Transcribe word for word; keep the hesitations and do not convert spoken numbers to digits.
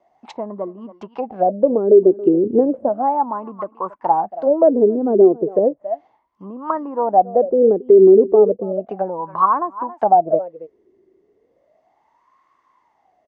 ಕ್ಷಣದಲ್ಲಿ ಟಿಕೆಟ್ ರದ್ದು ಮಾಡುವುದಕ್ಕೆ ನಂಗೆ ಸಹಾಯ ಮಾಡಿದ್ದಕ್ಕೋಸ್ಕರ ತುಂಬ ಧನ್ಯವಾದ ಆಫೀಸರ್. ನಿಮ್ಮಲ್ಲಿರೋ ರದ್ದತಿ ಮತ್ತೆ ಮರುಪಾವತಿ ನೀತಿಗಳು ಬಹಳ ಸೂಕ್ತವಾಗಿವೆ.